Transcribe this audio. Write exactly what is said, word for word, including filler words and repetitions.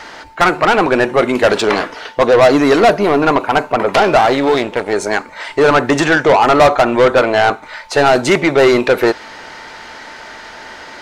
Connect பண்ணா நமக்கு networking கிடைச்சிருங்க. ஓகேவா? இது எல்லாத்தையும் வந்து நம்ம கனெக்ட் பண்றது தான் இந்த ஐஓ இன்டர்ஃபேஸுங்க. இது நம்ம digital to analogue கன்வெர்ட்டருங்க, GB by interface.